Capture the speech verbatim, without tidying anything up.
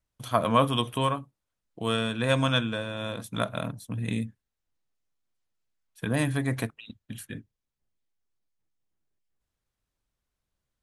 مراته دكتورة. واللي هي منى ال- اسم- لا اسمها ايه؟ صدقني فاكر كانت مين في الفيلم.